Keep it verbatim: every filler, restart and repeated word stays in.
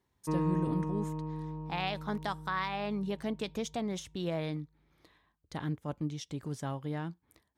der Höhle und ruft: »Hey, kommt doch rein, hier könnt ihr Tischtennis spielen.« Da antworten die Stegosaurier: